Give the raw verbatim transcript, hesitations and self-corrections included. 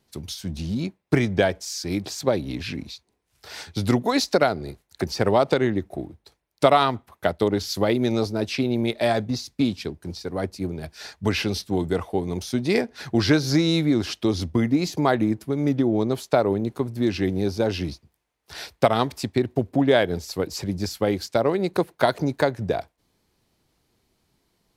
судьи предать цель своей жизни. С другой стороны, консерваторы ликуют. Трамп, который своими назначениями и обеспечил консервативное большинство в Верховном суде, уже заявил, что сбылись молитвы миллионов сторонников движения «За жизнь». Трамп теперь популярен среди своих сторонников как никогда.